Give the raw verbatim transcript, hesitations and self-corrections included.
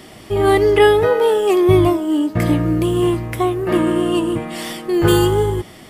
ஒன்றுமே இல்லை கண்ணே கண்ணே நீ